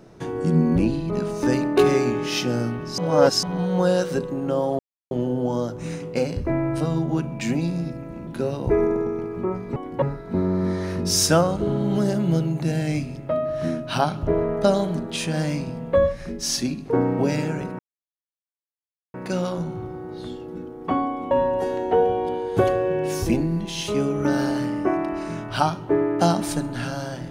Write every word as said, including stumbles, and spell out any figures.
You need a vacation somewhere that no one ever would dream to go. Somewhere mundane, hop on the train, see where it goes. Finish your ride, hop off and hide.